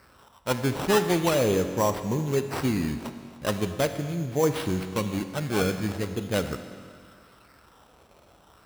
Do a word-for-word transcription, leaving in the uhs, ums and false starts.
of the silver way across moonlit seas, of the beckoning voices from the underedges of the desert.